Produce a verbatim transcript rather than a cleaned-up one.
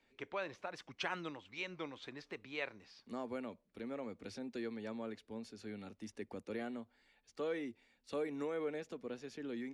que puedan estar escuchándonos, viéndonos en este viernes? No, bueno, primero me presento, yo me llamo Alex Ponce, soy un artista ecuatoriano. Estoy, soy nuevo en esto, por así decirlo. Yo